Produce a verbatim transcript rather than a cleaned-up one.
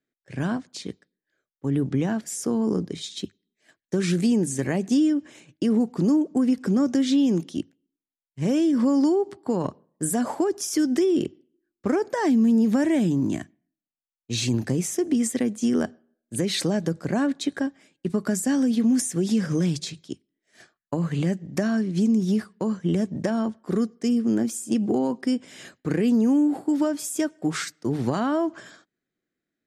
Кравчик полюбляв солодощі, тож він зрадів і гукнув у вікно до жінки: «Гей, голубко, заходь сюди, продай мені варення». Жінка й собі зраділа, зайшла до Кравчика і показала йому свої глечики. Оглядав він їх, оглядав, крутив на всі боки, принюхувався, куштував,